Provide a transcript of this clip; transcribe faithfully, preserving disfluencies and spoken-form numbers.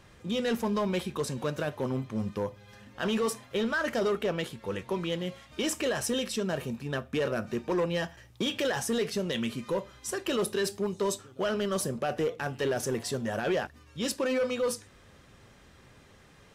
y en el fondo México se encuentra con un punto. Amigos, el marcador que a México le conviene es que la selección argentina pierda ante Polonia y que la selección de México saque los tres puntos o al menos empate ante la selección de Arabia. Y es por ello, amigos,